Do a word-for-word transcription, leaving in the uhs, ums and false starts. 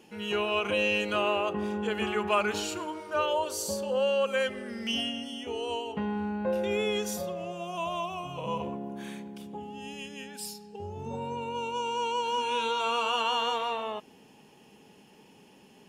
Signorina, jag vill ju bara sjunga och sole mio. Chi son, chi son.